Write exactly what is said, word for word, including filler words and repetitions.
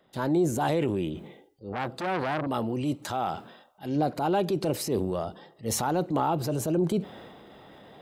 निशानी ज़ाहिर हुई। वाक़या गैर मामूली था, अल्लाह ताला की तरफ से हुआ, रिसालत में आप सल्लल्लाहु अलैहि वसल्लम की